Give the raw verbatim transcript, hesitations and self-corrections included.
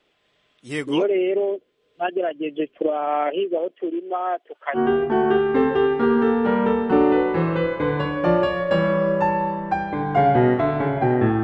yego iyo rero bagerageje turahiga aho turima tukajya